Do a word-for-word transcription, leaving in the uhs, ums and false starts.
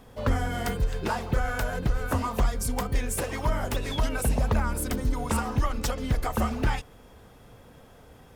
Bird, like bird. From a vibes you a build steady word. You know see a dance in the use and run Jamaica from night.